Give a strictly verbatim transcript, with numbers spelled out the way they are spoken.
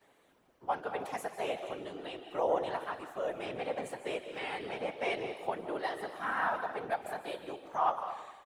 บอลก็เป็นแค่สเตทคนหนึ่งในโปรนี่แหละค่ะพี่เฟิร์นไม่ไม่ได้เป็นสเตทแมนไม่ได้เป็นคนดูแลเสื้อผ้าก็เป็นแบบสเตทยุคพร็อพ